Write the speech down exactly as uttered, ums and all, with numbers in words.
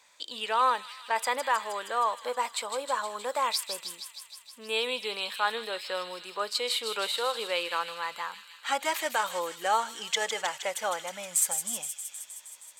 ایران، وطن بهاءالله، به بچه‌های بهاءالله درس بدی. نمیدونی خانم دکتر مودی با چه شور و شوقی به ایران اومدم. هدف بهاءالله ایجاد وحدت عالم انسانیه.